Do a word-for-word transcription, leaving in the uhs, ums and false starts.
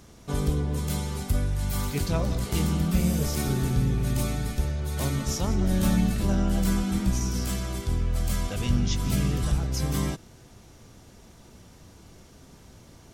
Getaucht in Meeresgrün und Sonnenglanz, der Wind spielt dazu